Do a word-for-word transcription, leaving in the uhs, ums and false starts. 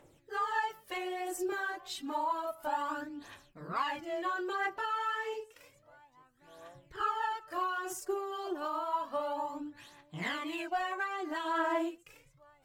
Life is much more fun riding on my bike. Park or school or home, anywhere I like.